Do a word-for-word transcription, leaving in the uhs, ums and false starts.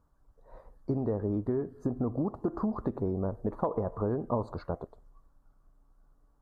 In der Regel sind nur gut betuchte Gamer mit V R-Brillen ausgestattet.